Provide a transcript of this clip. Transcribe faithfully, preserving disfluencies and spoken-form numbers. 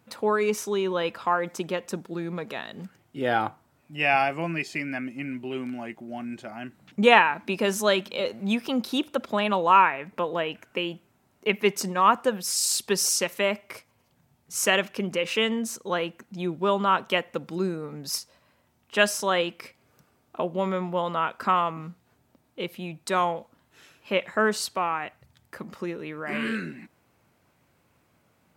notoriously like hard to get to bloom again. Yeah. Yeah, I've only seen them in bloom like one time. Yeah, because like it, you can keep the plant alive, but like they, if it's not the specific set of conditions, like you will not get the blooms. Just like a woman will not come if you don't hit her spot completely right.